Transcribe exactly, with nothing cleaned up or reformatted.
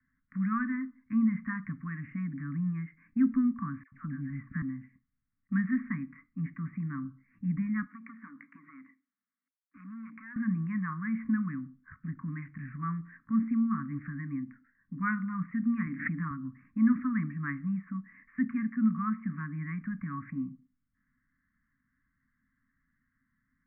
Por ora, ainda está a capoeira cheia de galinhas e o pão coce todas as semanas. Mas aceite, instou Simão, e dê-lhe a aplicação que quiser. Em minha casa ninguém dá leite senão eu, replicou o mestre João com simulado enfadamento. Guarde lá o seu dinheiro, fidalgo, e não falemos mais nisso, se quer que o negócio vá direito até ao fim.